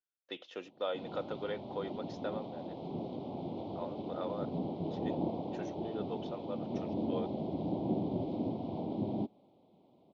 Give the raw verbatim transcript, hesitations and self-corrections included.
yaştaki çocukla aynı kategoriye koymak istemem yani. Ama, ama iki bin çocukluğuyla doksanların çocukluğu